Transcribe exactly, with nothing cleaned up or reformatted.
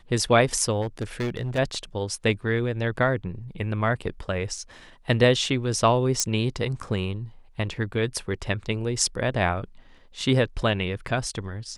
His wife sold the fruit and vegetables they grew in their garden in the marketplace, and as she was always neat and clean, and her goods were temptingly spread out, she had plenty of customers.